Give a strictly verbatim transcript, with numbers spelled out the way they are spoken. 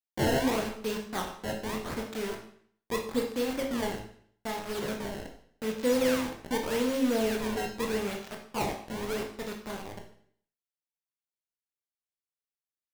All morning they thought that they could do. They could think of men that way or better. They certainly could only know the bitterness of fault and wait for the sun.